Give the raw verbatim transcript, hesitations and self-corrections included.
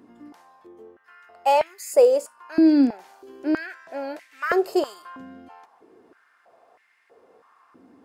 M says mm, mm, mm, monkey.